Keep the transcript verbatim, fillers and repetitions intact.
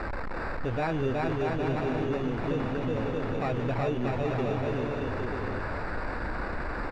The van, the van, the van, the van, the van, the van, the van, the van,